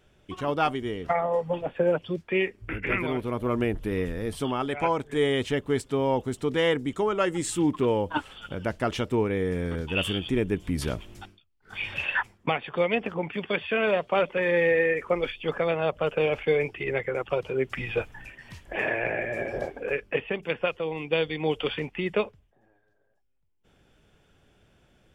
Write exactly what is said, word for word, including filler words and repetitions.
Ciao Davide. Ciao, buonasera a tutti. Benvenuto naturalmente. Insomma, alle Grazie. porte c'è questo, questo derby. Come lo hai vissuto eh, da calciatore della Fiorentina e del Pisa? Ma sicuramente con più pressione da parte quando si giocava nella parte della Fiorentina che da parte del Pisa. Eh, è sempre stato un derby molto sentito.